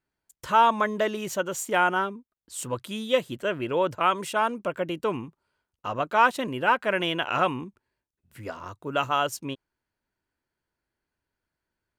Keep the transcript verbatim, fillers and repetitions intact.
स्थामण्डलीसदस्यानां स्वकीयहितविरोधांशान् प्रकटितुम् अवकाशनिराकरणेन अहं व्याकुलः अस्मि।